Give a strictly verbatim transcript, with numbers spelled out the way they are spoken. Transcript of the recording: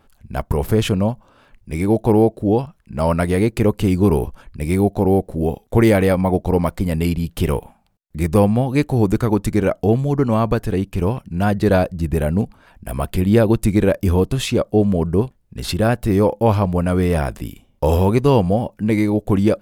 na professional nĩ gĩgũkorwo kuo, na ona gĩa gĩkĩro kĩa igũrũ nĩ gĩgũkorwo kuo kũrĩ arĩa magũkorwo makinyanĩirie ikĩro. Gĩthomo gĩkũhũthĩka gũtigĩrĩra o mũndũ nĩ wambatĩra ikĩro na njĩra njithĩranu, na makĩria gũtigĩrĩra ihoto cia o mũndũ nĩ ciratĩo o hamwe na wĩyathi. Oho gĩthomo nĩ gĩgũkũria